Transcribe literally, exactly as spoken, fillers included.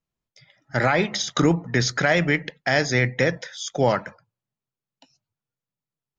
Wright's group describe it as a death squad.